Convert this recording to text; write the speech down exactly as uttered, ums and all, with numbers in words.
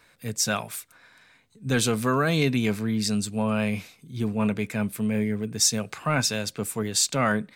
itself. There's a variety of reasons why you want to become familiar with the sale process before you start.